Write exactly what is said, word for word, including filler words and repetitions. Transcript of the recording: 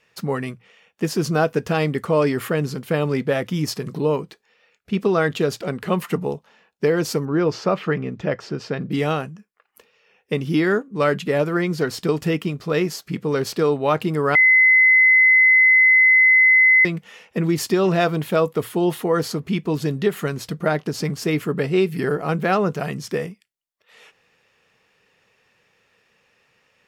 this morning, this is not the time to call your friends and family back east and gloat. People aren't just uncomfortable. There is some real suffering in Texas and beyond. And here, large gatherings are still taking place. People are still walking around. And we still haven't felt the full force of people's indifference to practicing safer behavior on Valentine's Day.